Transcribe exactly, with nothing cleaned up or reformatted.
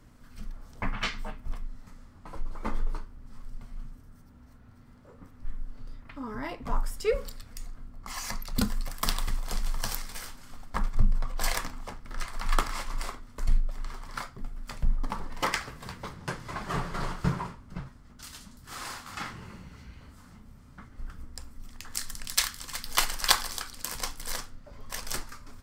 All right, box two.